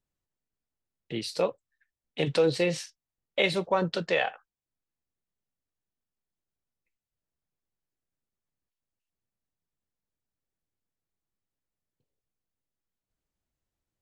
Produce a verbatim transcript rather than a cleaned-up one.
¿Listo? Entonces, ¿eso cuánto te da?